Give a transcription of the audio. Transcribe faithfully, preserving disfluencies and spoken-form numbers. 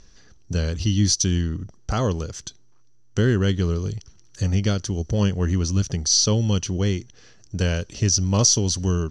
that he used to power lift very regularly. And he got to a point where he was lifting so much weight that his muscles were